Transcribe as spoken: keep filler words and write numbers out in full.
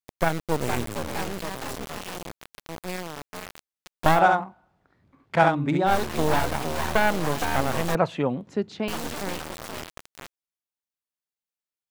tanto de ellos para cambiar o adaptarnos a la generación